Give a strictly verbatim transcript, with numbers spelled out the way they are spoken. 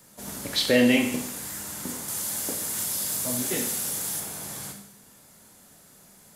expanding. From within.